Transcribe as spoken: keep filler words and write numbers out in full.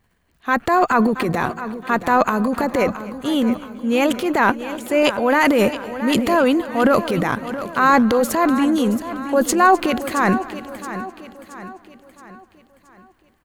ᱦᱟᱛᱟᱣ ᱟᱹᱜᱩ ᱠᱮᱫᱟ᱾ ᱦᱟᱛᱟᱣ ᱟᱹᱜᱩ ᱠᱟᱛᱮᱫ ᱤᱧ ᱧᱮᱞ ᱠᱮᱫᱟ ᱥᱮ ᱚᱲᱟᱜ ᱨᱮ ᱢᱤᱫ ᱫᱷᱟᱣ ᱤᱧ ᱦᱚᱨᱚᱜ ᱠᱮᱫᱟ ᱟᱨ ᱫᱚᱥᱟᱨ ᱫᱤᱱᱤᱧ ᱠᱚᱪᱞᱟᱣ ᱠᱮᱫ ᱠᱷᱟᱱ